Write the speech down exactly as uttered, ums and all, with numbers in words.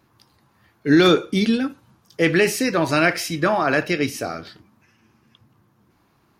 Le il est blessé dans un accident à l'atterrissage.